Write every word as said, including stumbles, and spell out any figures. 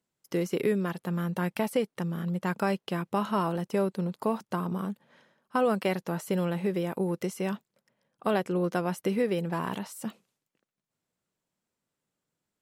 pystyisi ymmärtämään tai käsittämään, mitä kaikkea pahaa olet joutunut kohtaamaan, haluan kertoa sinulle hyviä uutisia. Olet luultavasti hyvin väärässä.